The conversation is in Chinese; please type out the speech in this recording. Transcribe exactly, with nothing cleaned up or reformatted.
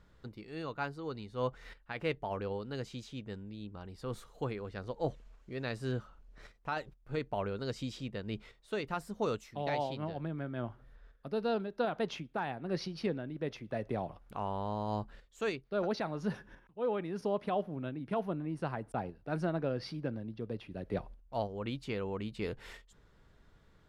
问题，因为我刚才是问你说还可以保留那个吸气能力吗？你说会，我想说哦，原来是它会保留那个吸气能力，所以它是会有取代性的。哦，没有没有没有。啊、哦，对对对啊，被取代啊，那个吸气的能力被取代掉了。哦，所以对我想的是，我以为你是说漂浮能力，漂浮能力是还在的，但是那个吸的能力就被取代掉。哦，我理解了，我理解了。